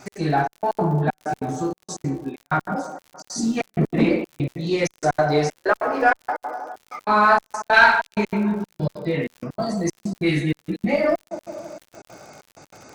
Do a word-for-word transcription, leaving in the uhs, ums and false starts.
que la fórmula que nosotros empleamos siempre empieza desde la unidad hasta el último término, ¿no? Es decir, desde el primero